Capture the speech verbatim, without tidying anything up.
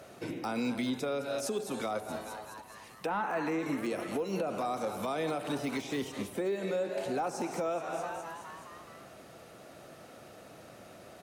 Anbieter zuzugreifen. Da erleben wir wunderbare weihnachtliche Geschichten, Filme, Klassiker.